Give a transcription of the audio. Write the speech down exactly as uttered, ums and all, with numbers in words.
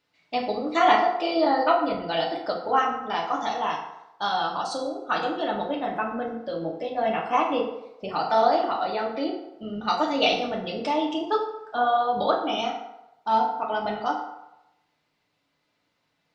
Em cũng khá là thích cái ờ, góc nhìn gọi là tích cực của anh, là có thể là ờ, họ xuống, họ giống như là một cái nền văn minh từ một cái nơi nào khác đi, thì họ tới họ giao tiếp, ừm, họ có thể dạy cho mình những cái kiến thức ờ, bổ ích nè. Ờ, hoặc là mình có